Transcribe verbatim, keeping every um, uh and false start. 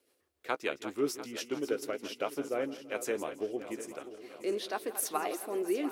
Katja, du wirst die Stimme der zweiten Staffel sein. Erzähl mal, worum geht's denn da? In Staffel zwei von Seelen